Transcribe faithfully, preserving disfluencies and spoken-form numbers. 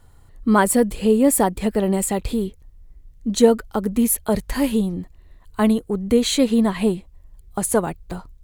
माझं ध्येय साध्य करण्यासाठी जग अगदीच अर्थहीन आणि उद्देश्यहीन आहे असं वाटतं.